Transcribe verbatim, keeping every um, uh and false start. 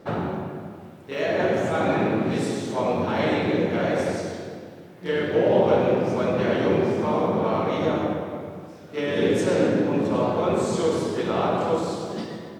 der empfangen ist vom Heiligen Geist, geboren von der Jungfrau Maria, gelitten unter Pontius Pilatus,